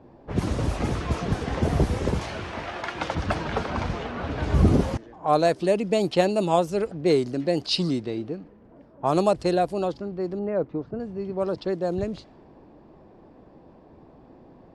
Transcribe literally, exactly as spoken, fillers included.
Alevleri ben kendim hazır değildim. Ben Çili'deydim. Hanıma telefon açtım, dedim ne yapıyorsunuz? Dedi valla çay demlemiş.